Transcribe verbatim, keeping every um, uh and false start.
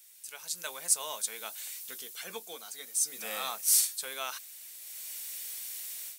하신다고 해서 저희가 이렇게 발벗고 나서게 됐습니다. 네. 저희가